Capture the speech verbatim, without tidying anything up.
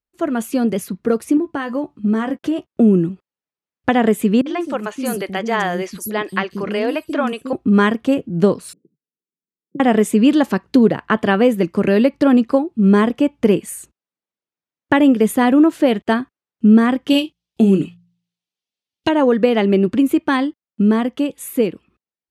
información de su próximo pago, marque uno. Para recibir la información detallada de su plan al correo electrónico, marque dos. Para recibir la factura a través del correo electrónico, marque tres. Para ingresar una oferta, marque uno. Para volver al menú principal, marque cero.